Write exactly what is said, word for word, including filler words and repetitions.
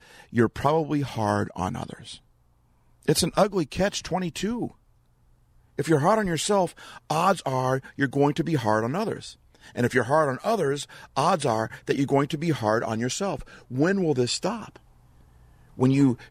you're probably hard on others. It's an ugly catch twenty-two. If you're hard on yourself, odds are you're going to be hard on others. And if you're hard on others, odds are that you're going to be hard on yourself. When will this stop? When you